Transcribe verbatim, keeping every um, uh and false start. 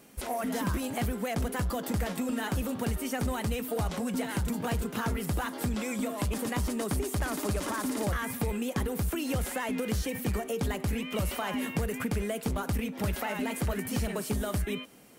Order. Been everywhere, Port Harcourt to Kaduna. Even politicians know a name for Abuja. Dubai to Paris, back to New York. International C stands for your passport. As for me, I don't free your side. Though the shape figure eight like three plus five. But the creepy like about three point five. Likes politician, but she loves me.